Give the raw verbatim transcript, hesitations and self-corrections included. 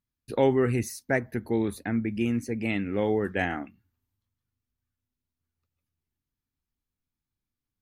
over his spectacles and begins again lower down.